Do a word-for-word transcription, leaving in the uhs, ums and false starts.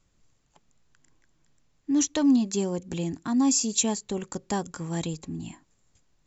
ну что мне делать блин она сейчас только так говорит мне